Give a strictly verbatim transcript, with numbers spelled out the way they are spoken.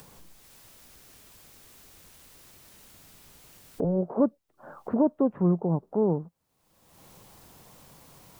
어, 그것, 그것도 좋을 것 같고,